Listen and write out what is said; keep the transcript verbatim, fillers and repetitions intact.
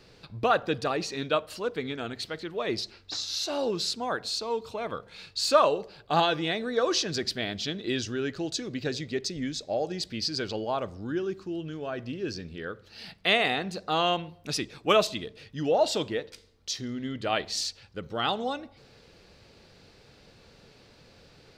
But the dice end up flipping in unexpected ways. So smart, so clever. So uh, the Angry Oceans expansion is really cool too, because you get to use all these pieces. There's a lot of really cool new ideas in here. And um, let's see, what else do you get? You also get two new dice. The brown one